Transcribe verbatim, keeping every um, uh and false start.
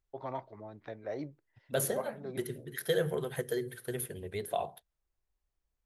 وكان اقوى، ما هو انت اللعيب بس بيبقى هنا حلو بت- جدا. بتختلف برضه، الحته دي بتختلف في اللي بيدفع اكتر.